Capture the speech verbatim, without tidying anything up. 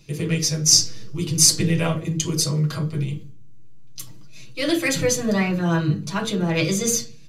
If it makes sense, we can spin it out into its own company. You're the first person that I've um, talked to about it. Is this